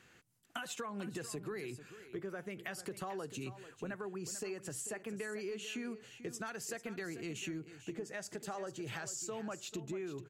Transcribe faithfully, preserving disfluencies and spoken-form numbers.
I strongly, I strongly disagree, disagree because I think because eschatology, I think eschatology, whenever we whenever say it's a secondary, it's a secondary issue, issue, it's not a secondary, not a secondary issue, issue because eschatology, eschatology has so much to do